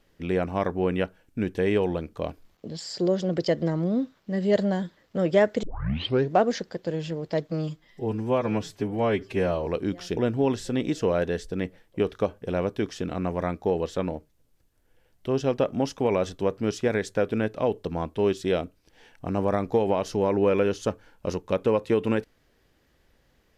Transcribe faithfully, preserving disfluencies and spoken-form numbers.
Liian harvoin ja nyt ei ollenkaan. Сложно быть одному, наверное. No, я своих бабушек, которые живут одни. On varmasti vaikeaa olla yksin. Olen huolissani isoäideistäni, jotka elävät yksin, Anna Varankova sanoo. Toisaalta moskovalaiset ovat myös järjestäytyneet auttamaan toisiaan. Anna Varankova asuu alueella, jossa asukkaat ovat joutuneet